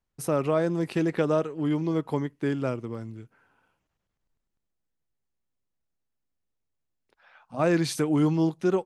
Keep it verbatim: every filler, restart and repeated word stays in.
Mesela Ryan ve Kelly kadar uyumlu ve komik değillerdi bence. Hayır işte uyumlulukları